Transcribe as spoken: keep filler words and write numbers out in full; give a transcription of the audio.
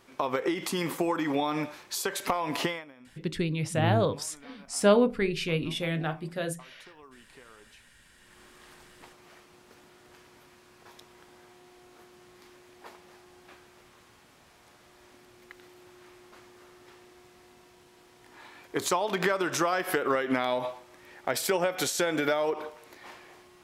of an eighteen forty-one six pound cannon. Between yourselves. So appreciate you sharing that, because it's all together dry fit right now. I still have to send it out